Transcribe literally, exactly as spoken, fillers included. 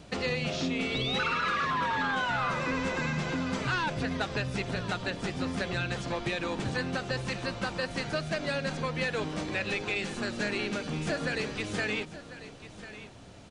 A představte si, představte si, co jsem měl dnes v obědu. Představte si, představte si, co jsem měl dnes v obědu. Knedlíky se zelím, se zelím kyselý.